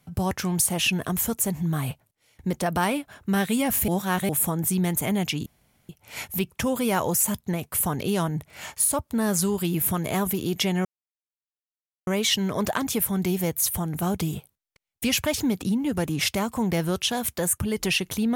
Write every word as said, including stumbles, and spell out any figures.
Boardroom Session am vierzehnten Mai. Mit dabei Maria Ferraro von Siemens Energy, Viktoria Osatnek von E.ON, Sopna Suri von R W E Generation und Antje von Dewitz von V D. Wir sprechen mit Ihnen über die Stärkung der Wirtschaft, das politische Klima